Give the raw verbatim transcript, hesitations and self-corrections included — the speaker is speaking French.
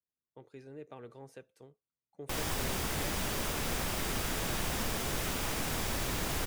emprisonné par le grand septon, confesse à la lumière